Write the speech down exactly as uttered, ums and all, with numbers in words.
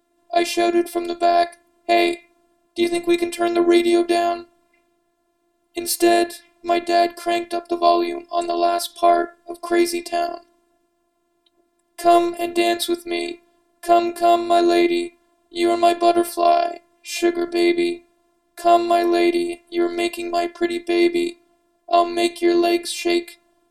I shouted from the back, "Hey, do you think we can turn the radio down?" Instead, my dad cranked up the volume on the last part of Crazy Town. "Come and dance with me. Come, come, my lady. You're my butterfly, sugar baby. Come, my lady, you're making my pretty baby. I'll make your legs shake.